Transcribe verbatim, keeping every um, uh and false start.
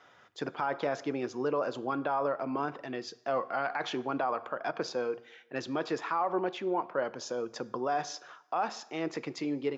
to the podcast, giving as little as one dollar a month and as or actually one dollar per episode, and as much as however much you want per episode to bless us and to continue getting